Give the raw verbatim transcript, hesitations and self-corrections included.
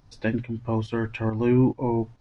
then composer Turlough Ó